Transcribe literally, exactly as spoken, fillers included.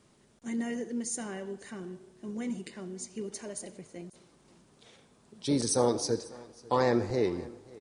I know that the Messiah will come, and when he comes, he will tell us everything. Jesus answered, I am he.